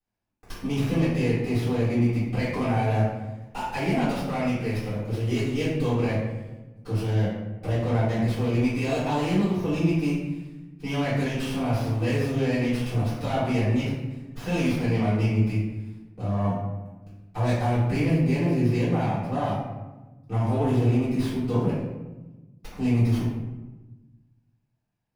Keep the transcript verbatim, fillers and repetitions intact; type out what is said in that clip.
Nechceme tie, tie svoje limity prekonať a, a, a je na to správny priestor, akože je, je dobré akože prekonať nejaké svoje limity, ale, ale jednoducho limity nie je ako niečo, čo nás väzuje, niečo, čo nás trápi a nie, chceli by sme nemať limity. Uh, ale, ale príbeh Genesis jeden a dva nám hovorí, že limity sú dobré. Limity sú